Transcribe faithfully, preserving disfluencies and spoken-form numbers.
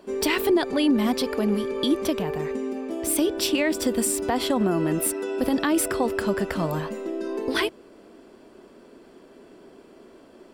definitely magic when we eat together. Say cheers to the special moments with an ice-cold Coca-Cola. Life